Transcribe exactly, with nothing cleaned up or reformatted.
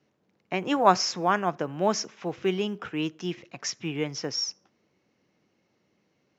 and it was one of the most fulfilling creative experiences